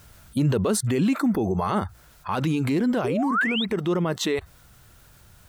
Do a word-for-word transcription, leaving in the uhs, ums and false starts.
இந்த பஸ் டெல்லிக்கும் போகுமா? அது இங்க இருந்து ஐநூறு கிலோமீட்டர் தூரமாச்சே.